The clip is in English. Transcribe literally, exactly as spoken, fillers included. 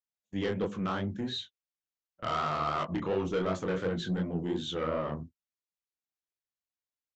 the end of nineties, uh, because the last reference in the movie is uh,